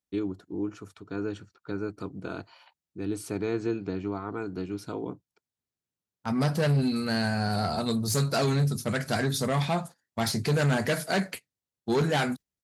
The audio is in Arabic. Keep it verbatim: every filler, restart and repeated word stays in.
إيه وتقول شُفتوا كذا، شُفتوا كذا، طب ده ده لسه نازل، ده جو عمل، ده جو سوّى. عامة آه، انا اتبسطت قوي ان انت اتفرجت عليه بصراحة، وعشان كده انا هكافئك. وقول لي على